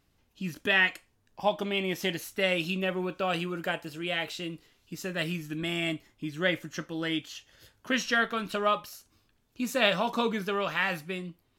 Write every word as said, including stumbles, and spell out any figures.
He's back. Hulkamania's here to stay. He never would have thought he would have got this reaction. He said that he's the man. He's ready for Triple H. Chris Jericho interrupts. He said Hulk Hogan's the real has-been.